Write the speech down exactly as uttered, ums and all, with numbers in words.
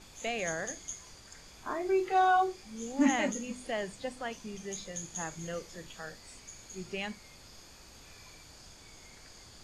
Fair. Hi, Rico. Yes, he says, just like musicians have notes or charts, we dance